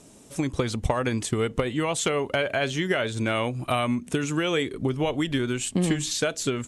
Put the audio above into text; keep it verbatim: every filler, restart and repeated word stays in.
Definitely plays a part into it, but you also, as you guys know, um, there's really, with what we do, there's mm-hmm. two sets of